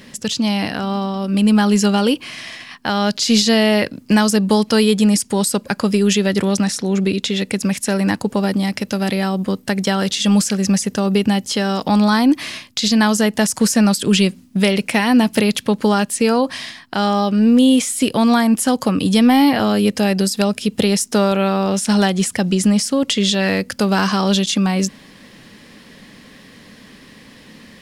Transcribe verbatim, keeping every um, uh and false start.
Stočne minimalizovali. Čiže naozaj bol to jediný spôsob, ako využívať rôzne služby. Čiže keď sme chceli nakupovať nejaké tovary alebo tak ďalej, čiže museli sme si to objednať online. Čiže naozaj tá skúsenosť už je veľká naprieč populáciou. My si online celkom ideme. Je to aj dosť veľký priestor z hľadiska biznisu, čiže kto váhal, že či má ísť